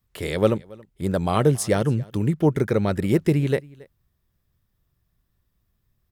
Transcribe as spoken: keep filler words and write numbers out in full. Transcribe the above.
கேவலம்! இந்த மாடல்ஸ் யாரும் துணி போட்டிருக்கிற மாதிரியே தெரியல.